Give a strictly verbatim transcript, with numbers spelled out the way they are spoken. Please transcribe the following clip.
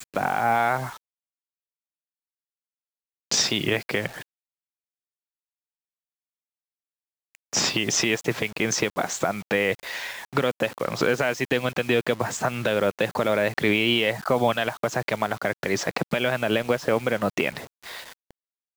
Ah. Sí, es que... Sí, sí, Stephen King sí es bastante grotesco. O sea, sí tengo entendido que es bastante grotesco a la hora de escribir y es como una de las cosas que más los caracteriza, que pelos en la lengua ese hombre no tiene.